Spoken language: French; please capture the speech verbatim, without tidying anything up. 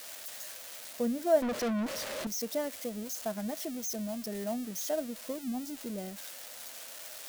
Au niveau anatomique, il se caractérise par un affaiblissement de l'angle cervico-mandibulaire.